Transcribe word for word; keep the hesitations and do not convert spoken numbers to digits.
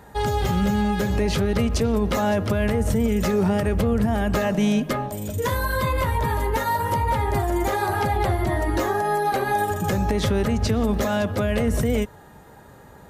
दंतेश्वरी चौपाय पड़े से जुहार बूढ़ा दादी। दंतेश्वरी चौपाय पड़े से